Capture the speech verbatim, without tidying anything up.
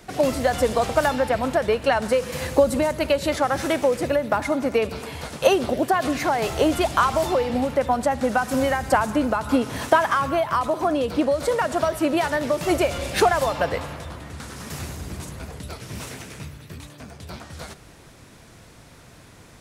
পৌঁছে যাচ্ছেন। গতকাল আমরা যেমনটা দেখলাম যে কোচবিহার থেকে এসে সরাসরি পৌঁছে গেলেন বাসন্তীতে। এই গোটা বিষয়ে এই যে আবহ, এই মুহূর্তে পঞ্চায়েত নির্বাচনের আর চার দিন বাকি, তার আগে আবহ নিয়ে কি বলছেন রাজ্যপাল সিভি আনন্দ বোস? যে শোনাবো আপনাদের।